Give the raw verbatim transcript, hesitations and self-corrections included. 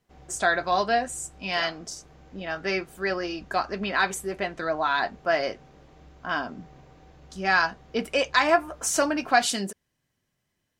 start of all this, and yeah. you know, they've really got, I mean, obviously they've been through a lot, but um yeah, it, it I have so many questions.